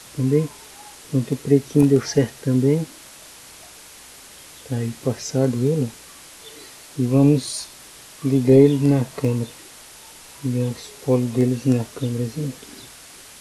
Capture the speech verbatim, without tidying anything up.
Também pronto, o pretinho deu certo também. Tá aí passado ele. E vamos ligar ele na câmera. Ligar os polos deles na câmera.